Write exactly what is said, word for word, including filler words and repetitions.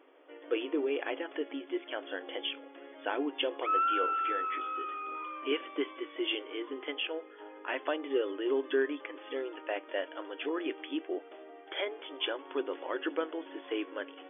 But either way, I doubt that these discounts are intentional, so I would jump on the deal if you're interested. If this decision is intentional, I find it a little dirty considering the fact that a majority of people tend to jump for the larger bundles to save money.